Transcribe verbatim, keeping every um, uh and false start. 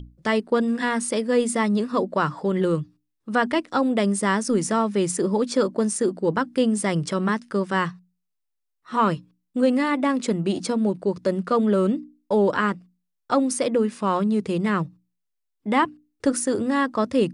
tay quân Nga sẽ gây ra những hậu quả khôn lường. Và cách ông đánh giá rủi ro về sự hỗ trợ quân sự của Bắc Kinh dành cho Moscow. Hỏi, người Nga đang chuẩn bị cho một cuộc tấn công lớn, ồ ạt. Ông sẽ đối phó như thế nào? Đáp, thực sự Nga có thể